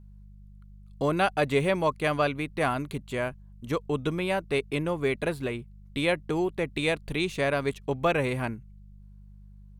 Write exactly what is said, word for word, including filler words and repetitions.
ਉਨ੍ਹਾਂ ਅਜਿਹੇ ਮੌਕਿਆਂ ਵੱਲ ਵੀ ਧਿਆਨ ਖਿੱਚਿਆ, ਜੋ ਉੱਦਮੀਆਂ ਤੇ ਇਨੋਵੇਟਰਜ਼ ਲਈ ਟੀਅਰ ਟੂ ਤੇ ਟੀਅਰ ਥ੍ਰੀ ਸ਼ਹਿਰਾਂ ਵਿੱਚ ਉੱਭਰ ਰਹੇ ਹਨ।